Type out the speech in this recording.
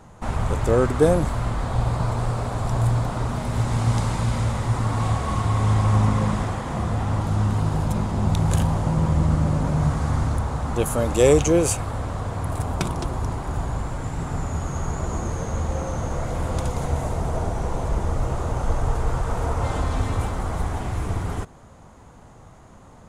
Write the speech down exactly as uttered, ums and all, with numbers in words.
The third bin. Different gauges.